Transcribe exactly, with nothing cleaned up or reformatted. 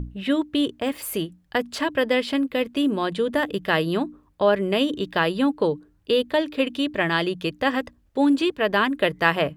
U P F C अच्छा प्रदर्शन करती मौजूदा इकाइयों और नई इकाइयों को एकल खिड़की प्रणाली के तहत पूँजी प्रदान करता है।